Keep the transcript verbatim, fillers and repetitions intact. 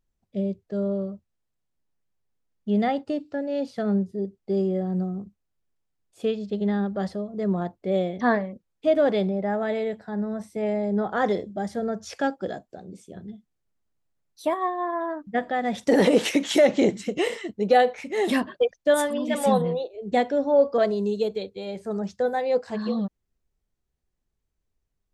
えっと、ユナイテッドネーションズっていうあの政治的な場所でもあって、はい。テロで狙われる可能性のある場所の近くだったんですよね。いやー。だから人が書き上げて逆、いや、人はみんなもう、ね、逆方向に逃げてて、その人波をかき、